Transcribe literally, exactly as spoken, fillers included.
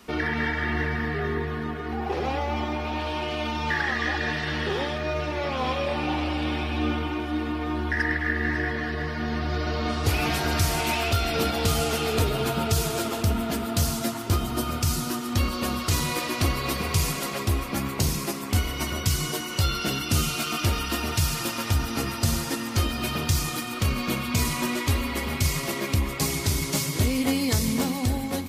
Lady, I know it